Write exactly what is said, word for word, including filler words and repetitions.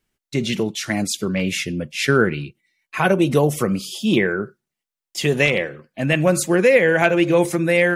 digital transformation maturity. How do we go from here to there? And then once we're there, how do we go from there